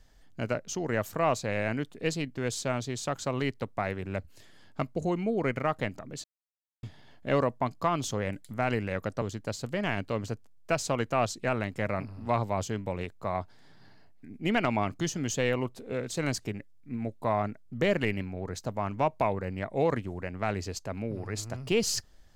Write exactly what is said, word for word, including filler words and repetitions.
näitä suuria fraaseja, ja nyt esiintyessään siis Saksan liittopäiville hän puhui muurin rakentamisesta Euroopan kansojen välille, joka tapahtui tässä Venäjän toimesta. Tässä oli taas jälleen kerran vahvaa symboliikkaa. Nimenomaan kysymys ei ollut Zelenskin mukaan Berliinin muurista, vaan vapauden ja orjuuden välisestä muurista. Mm-hmm. Kes-